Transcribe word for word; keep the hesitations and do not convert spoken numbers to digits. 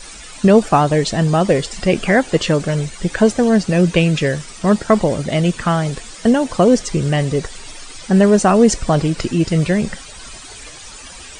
No fathers and mothers to take care of the children, because there was no danger nor trouble of any kind, and no clothes to be mended, and there was always plenty to eat and drink.